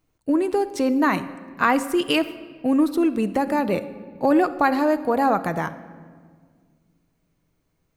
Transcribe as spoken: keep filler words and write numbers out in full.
ᱩᱱᱤ ᱫᱚ ᱪᱮᱱᱱᱟᱭ ᱟᱭ C F ᱩᱱᱩᱥᱩᱞ ᱵᱤᱨᱫᱟᱹᱜᱟᱲ ᱨᱮ ᱚᱞᱚᱜ ᱯᱟᱲᱦᱟᱣ ᱮ ᱠᱚᱨᱟᱣ ᱟᱠᱟᱫᱟ ᱾